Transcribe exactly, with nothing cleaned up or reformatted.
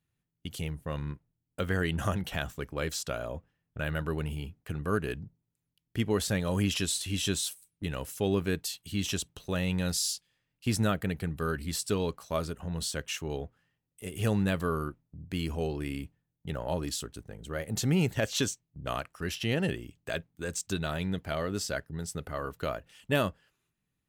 He came from a very non-Catholic lifestyle. And I remember when he converted, people were saying, oh, he's just, he's just, you know, full of it. He's just playing us. He's not going to convert. He's still a closet homosexual. He'll never be holy, you know, all these sorts of things, right? And to me, that's just not Christianity. That that's denying the power of the sacraments and the power of God. Now,